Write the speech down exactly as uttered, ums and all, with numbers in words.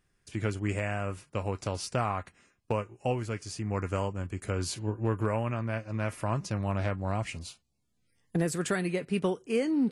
It's because we have the hotel stock, but always like to see more development because we're, we're growing on that on that front and want to have more options. And as we're trying to get people in